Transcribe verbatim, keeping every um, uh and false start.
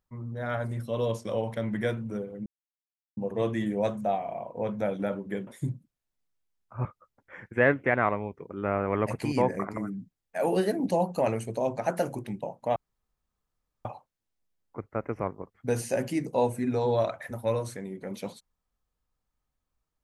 يعني خلاص، لا هو كان بجد المرة دي ودع ودع اللعب بجد. زعلت يعني على موته، ولا ولا كنت أكيد متوقع إنه- أكيد. أو غير متوقع ولا مش متوقع، حتى لو كنت متوقع. كنت هتزعل برضه. بس أكيد أه في اللي هو إحنا خلاص يعني كان شخص